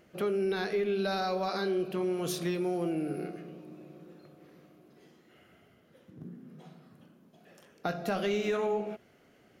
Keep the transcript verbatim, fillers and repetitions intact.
إلا وأنتم مسلمون. التغيير